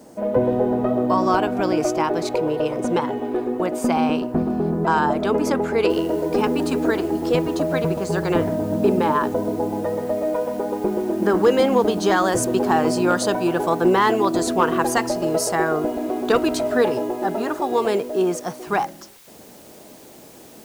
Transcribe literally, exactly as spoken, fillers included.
A lot of really established comedians, men, would say, uh, don't be so pretty. You can't be too pretty. You can't be too pretty because they're gonna be mad. The women will be jealous because you're so beautiful. The men will just want to have sex with you, so don't be too pretty. A beautiful woman is a threat.